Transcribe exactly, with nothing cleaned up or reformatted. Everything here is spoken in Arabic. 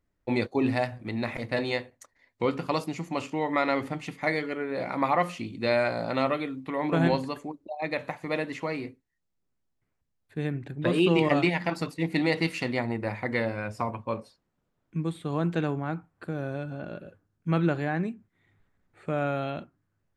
يقوم ياكلها من ناحيه تانية. فقلت خلاص نشوف مشروع، ما انا ما بفهمش في حاجه غير ما اعرفش ده. انا راجل طول عمري فهمت موظف، وقلت اجي ارتاح في بلدي شويه. فهمتك. فايه بص اللي هو يخليها خمسة وتسعين في المية تفشل؟ يعني ده حاجه صعبه خالص. بص هو انت لو معاك آه، مبلغ يعني، ف